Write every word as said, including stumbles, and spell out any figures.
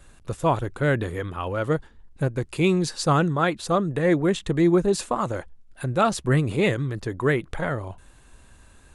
The thought occurred to him, however, that the king's son might some day wish to be with his father, and thus bring him into great peril.